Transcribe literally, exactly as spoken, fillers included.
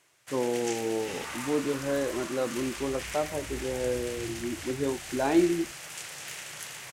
तो वो जो है मतलब उनको लगता था कि जो है मुझे वो खिलाएंगी।